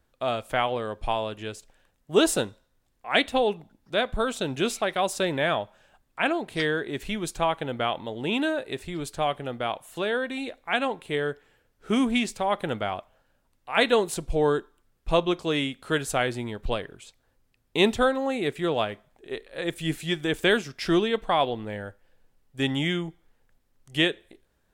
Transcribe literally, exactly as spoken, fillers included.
uh, Fowler apologist. Listen, I told that person, just like I'll say now, I don't care if he was talking about Molina, if he was talking about Flaherty. I don't care who he's talking about. I don't support publicly criticizing your players. Internally, if you're like, if you, if you if there's truly a problem there, then you get